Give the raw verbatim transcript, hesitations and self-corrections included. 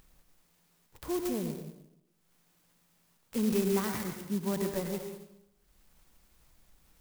Putin. In den Nachrichten wurde berichtet,